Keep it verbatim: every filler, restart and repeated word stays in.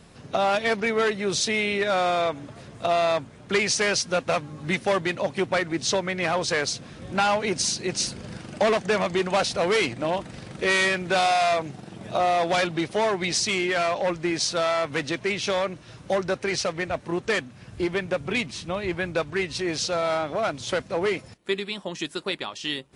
Uh, everywhere you see uh, uh, places that have before been occupied with so many houses, now it's it's all of them have been washed away, no? And uh, uh, while before we see uh, all this uh, vegetation, all the trees have been uprooted. Even the bridge, no, even the bridge is uh, swept away. 菲律宾红十字会表示，